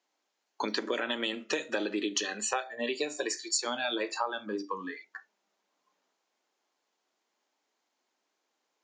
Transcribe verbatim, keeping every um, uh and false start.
Contemporaneamente, dalla dirigenza viene richiesta l'iscrizione alla Italian Baseball League.